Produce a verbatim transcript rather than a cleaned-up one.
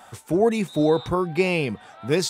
forty-four per game. This